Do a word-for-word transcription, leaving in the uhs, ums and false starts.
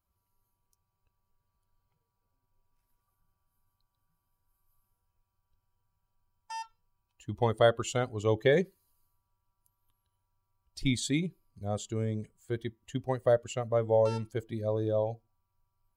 two point five percent was okay. T C, now it's doing fifty, two point five percent by volume, fifty L E L.